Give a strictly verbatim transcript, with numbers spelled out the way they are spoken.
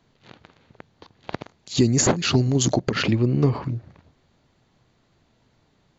я не слышал музыку пошли вы нахуй